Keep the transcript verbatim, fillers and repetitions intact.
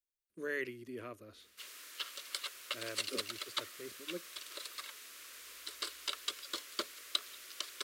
rarely do you have that. Um, so you just have to taste it. Like,